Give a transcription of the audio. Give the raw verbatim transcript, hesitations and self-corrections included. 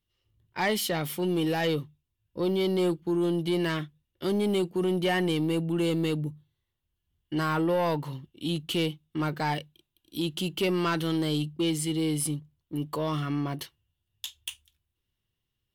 Aisha Fumilayo, onye na-ekwuru ndị na onye na-ekwuru ndị a na-emegburu emegbu na-alụ ọgụ ike maka ikike mmadụ na ikpe ziri ezi nke ọha mmadụ.